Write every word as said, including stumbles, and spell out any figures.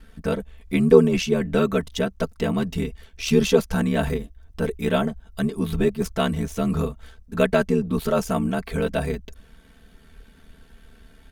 तर इंडोनेशिया ड गटच्या तक्त्यामध्ये शीर्षस्थानी आहे, तर इराण आणि उझबेकिस्तान हे संघ गटातील दुसरा सामना खेळत आहेत.